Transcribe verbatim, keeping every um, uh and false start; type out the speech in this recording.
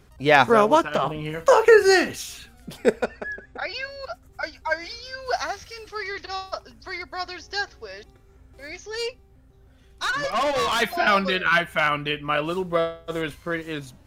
Yeah. Bro, what the here? fuck is this? Are you are are you asking for your for your brother's death wish? Seriously? I oh, I found it. I found it. My little brother is pretty is